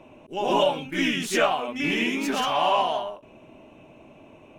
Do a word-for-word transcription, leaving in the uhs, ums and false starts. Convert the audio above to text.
望陛下明察。